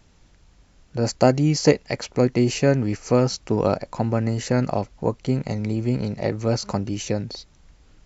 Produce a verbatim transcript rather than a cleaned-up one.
the study said exploitation refers to A combination of working and living in adverse conditions